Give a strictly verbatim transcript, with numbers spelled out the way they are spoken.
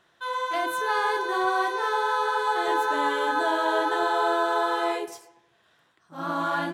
It's been the night, it's been the night on